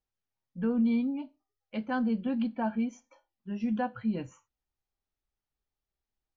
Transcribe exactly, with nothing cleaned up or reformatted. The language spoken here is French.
Downing est un des deux guitaristes de Judas Priest.